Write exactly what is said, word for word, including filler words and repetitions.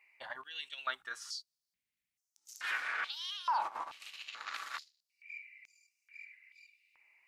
Yeah, I really don't like this. Ah!